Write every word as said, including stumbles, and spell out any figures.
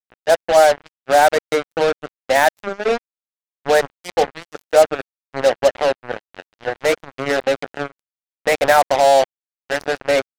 That's why I'm gravitating towards it naturally when people rediscover, you know, what hope is. You're making beer, making food, making alcohol, this is making